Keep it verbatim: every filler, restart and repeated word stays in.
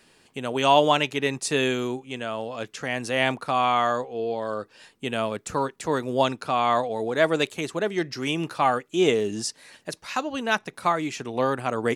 You know, we all want to get into, you know, a Trans Am car or, you know, a Tour- Touring One car or whatever the case, whatever your dream car is, that's probably not the car you should learn how to ra-